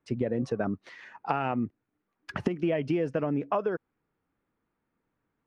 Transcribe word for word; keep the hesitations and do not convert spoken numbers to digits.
to get into them. Um, I think the idea is that on the other